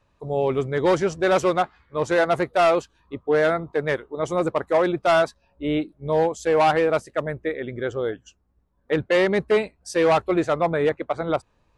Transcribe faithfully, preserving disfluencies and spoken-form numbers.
como los negocios de la zona no se vean afectados y puedan tener unas zonas de parqueo habilitadas y no se baje drásticamente el ingreso de ellos. El P M T se va actualizando a medida que pasan las